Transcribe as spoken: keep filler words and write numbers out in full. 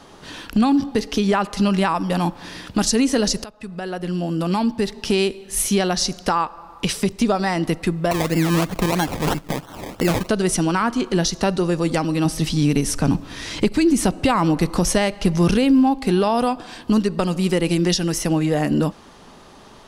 Non perché gli altri non li abbiano. Marcianise è la città più bella del mondo, non perché sia la città effettivamente più bella del mondo, perché non è così. È la città dove siamo nati e la città dove vogliamo che i nostri figli crescano. E quindi sappiamo che cos'è che vorremmo che loro non debbano vivere, che invece noi stiamo vivendo.